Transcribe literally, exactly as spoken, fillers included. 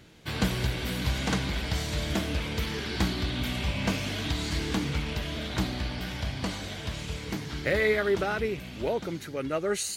Hey everybody, welcome to another